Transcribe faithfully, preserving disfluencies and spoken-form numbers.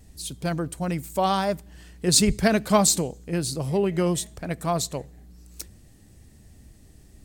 September twenty-fifth. Is He Pentecostal? Is the Holy Ghost Pentecostal?